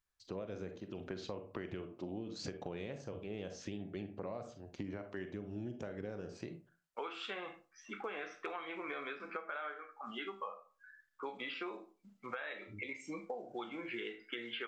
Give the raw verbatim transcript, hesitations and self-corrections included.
Histórias aqui de um pessoal que perdeu tudo. Você conhece alguém assim, bem próximo, que já perdeu muita grana assim? Oxe, se conheço, tem um amigo meu mesmo que operava junto comigo, pô. Que o bicho, velho, ele se empolgou de um jeito que ele tinha